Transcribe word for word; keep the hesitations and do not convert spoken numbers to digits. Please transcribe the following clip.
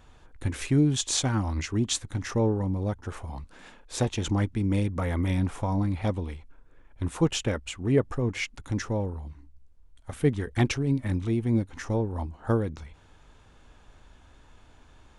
Confused sounds reached the control room electrophone, such as might be made by a man falling heavily, and footsteps reapproached the control room, a figure entering and leaving the control room hurriedly.